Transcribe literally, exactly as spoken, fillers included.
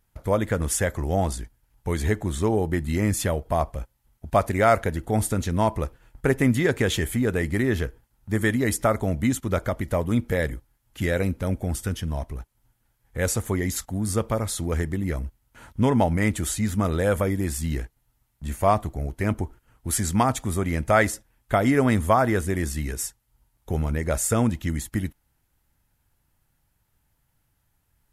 católica no século onze, pois recusou a obediência ao Papa. O patriarca de Constantinopla pretendia que a chefia da Igreja deveria estar com o bispo da capital do Império, que era então Constantinopla. Essa foi a escusa para sua rebelião. Normalmente o cisma leva à heresia. De fato, com o tempo, os cismáticos orientais caíram em várias heresias, como a negação de que o Espírito